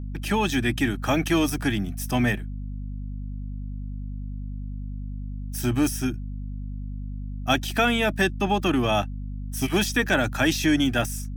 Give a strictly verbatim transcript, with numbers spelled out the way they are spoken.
享受できる環境づくりに努める。潰す。空き缶やペットボトルは潰してから回収に出す。